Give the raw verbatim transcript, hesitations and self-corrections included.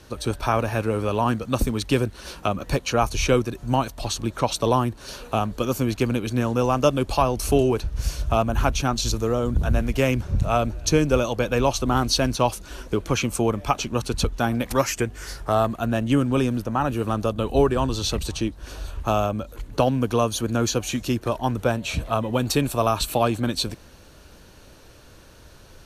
Looked to have powered a header over the line, but nothing was given. Um, a picture after showed that it might have possibly crossed the line, um, but nothing was given. It was nil nil. Llandudno piled forward um, and had chances of their own, and then the game um, turned a little bit. They lost a man sent off. They were pushing forward, and Patrick Rutter took down Nick Rushton, um, and then Ewan Williams, the manager of Llandudno, already on as a substitute, um, donned the gloves with no substitute keeper on the bench, um, went in for the last five minutes of the